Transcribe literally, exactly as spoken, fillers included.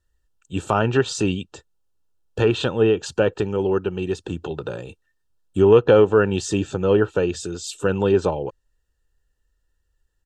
You find your seat, patiently expecting the Lord to meet his people today. You look over and you see familiar faces, friendly as always.